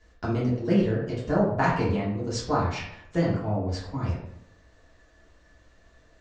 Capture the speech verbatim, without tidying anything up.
A minute later, it fell back again with a splash. Then all was quiet.